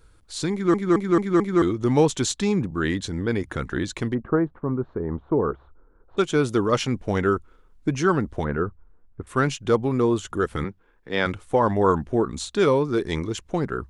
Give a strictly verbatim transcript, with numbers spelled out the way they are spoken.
Singular, singular, singular, singular. The most esteemed breeds in many countries can be traced from the same source, such as the Russian Pointer, the German Pointer, the French double-nosed Griffon, and, far more important still, the English Pointer.